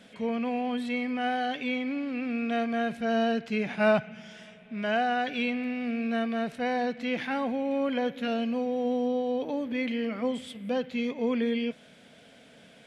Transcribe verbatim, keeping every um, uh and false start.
كنوز ما إن مفاتحه ما إن مفاتحه لتنوء بالعصبة أولي